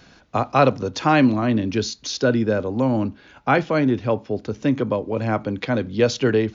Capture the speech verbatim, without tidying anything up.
uh, out of the timeline and just study that alone. I find it helpful to think about what happened kind of yesterday